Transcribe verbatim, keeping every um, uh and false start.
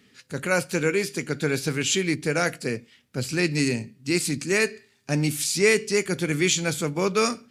как раз террористы, которые совершили теракты последние десять лет, они все те, которые вышли на свободу,